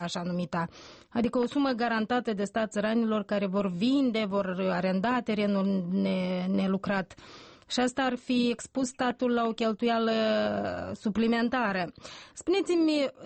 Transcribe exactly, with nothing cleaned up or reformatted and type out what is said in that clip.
așa numita, adică o sumă garantată de stat țăranilor care vor vinde, vor arenda terenul nelucrat. Și asta ar fi expus statul la o cheltuială suplimentară. Spuneți-mi,